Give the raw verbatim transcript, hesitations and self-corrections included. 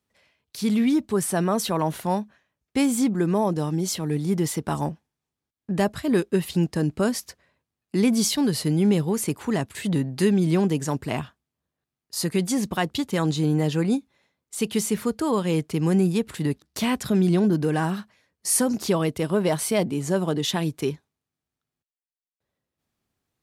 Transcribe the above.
qui lui pose sa main sur l'enfant, paisiblement endormi sur le lit de ses parents. D'après le Huffington Post, l'édition de ce numéro s'écoule à plus de deux millions d'exemplaires. Ce que disent Brad Pitt et Angelina Jolie, c'est que ces photos auraient été monnayées plus de quatre millions de dollars, somme qui aurait été reversée à des œuvres de charité.